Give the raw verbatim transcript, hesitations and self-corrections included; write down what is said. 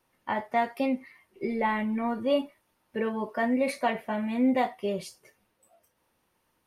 Ataquen l'ànode provocant l'escalfament d'aquest.